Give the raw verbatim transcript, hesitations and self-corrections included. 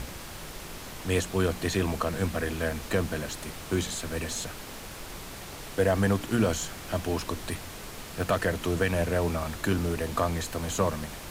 Mies pujotti silmukan ympärilleen kömpelösti pyisessä vedessä. Vedä minut ylös, hän puuskutti, ja takertui veneen reunaan kylmyyden kangistamin sormin.